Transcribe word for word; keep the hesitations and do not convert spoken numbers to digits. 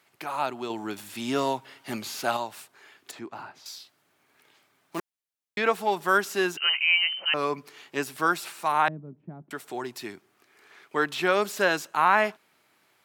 God will reveal himself to us. One of the beautiful verses of Job is verse five of chapter forty-two, where Job says, I